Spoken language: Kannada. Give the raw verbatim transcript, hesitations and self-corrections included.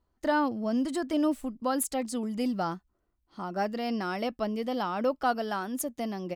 ನನ್ಹತ್ರ ಒಂದ್ ಜೊತೆನೂ ಫುಟ್ಬಾಲ್ ಸ್ಟಡ್ಸ್ ಉಳ್ದಿಲ್ವಾ? ಹಾಗಾದ್ರೆ ನಾಳೆ ಪಂದ್ಯದಲ್ಲ್ ಆಡೋಕ್ಕಾಗಲ್ಲ ಅನ್ಸತ್ತೆ ನಂಗೆ.